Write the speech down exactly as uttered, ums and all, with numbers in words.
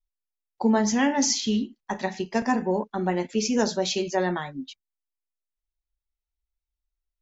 Començaren així a traficar carbó en benefici dels vaixells alemanys.